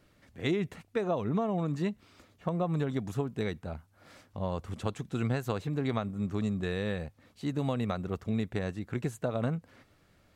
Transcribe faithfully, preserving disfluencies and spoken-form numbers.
매일 택배가 얼마나 오는지 현관문 열기 무서울 때가 있다. 어, 저축도 좀 해서 힘들게 만든 돈인데 시드머니 만들어 독립해야지. 그렇게 쓰다가는